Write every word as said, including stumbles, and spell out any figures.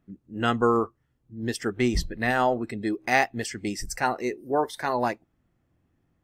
number Mister Beast, but now we can do at Mister Beast. It's kind of, it works kind of like